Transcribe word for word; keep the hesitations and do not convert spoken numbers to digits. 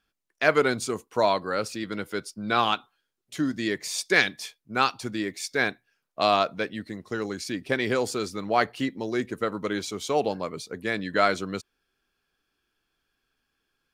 evidence of progress, even if it's not to the extent, not to the extent uh, that you can clearly see. Kenny Hill says, then why keep Malik if everybody is so sold on Levis? Again, you guys are missing.